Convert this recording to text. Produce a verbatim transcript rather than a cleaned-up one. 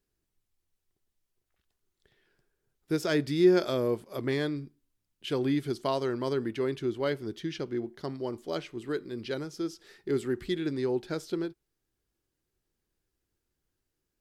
This idea of a man shall leave his father and mother and be joined to his wife, and the two shall become one flesh, was written in Genesis. It was repeated in the Old Testament.